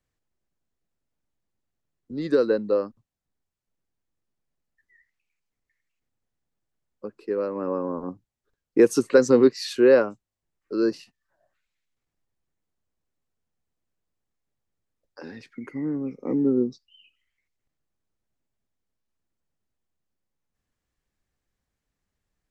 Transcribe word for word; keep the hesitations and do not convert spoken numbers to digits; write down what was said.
Niederländer. Okay, warte mal, warte mal. Jetzt ist es langsam wirklich schwer. Also ich, äh, ich bin kaum was anderes.